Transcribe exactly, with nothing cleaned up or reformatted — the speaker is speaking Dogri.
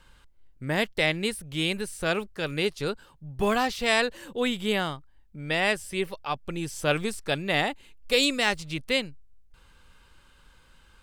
में टेनिस गेंद सर्व करने च बड़ा शैल होई गेआ आं। में सिर्फ अपनी सर्विस कन्नै केईं मैच जित्ते न।